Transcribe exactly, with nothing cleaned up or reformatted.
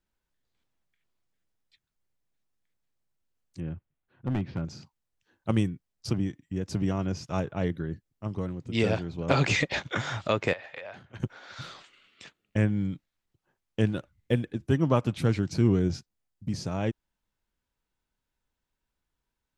Yeah, that makes sense. I mean, to be yeah, to be honest, I I agree. I'm going with the Yeah. treasure as well. Okay. Okay. Yeah. And and and the thing about the treasure too is besides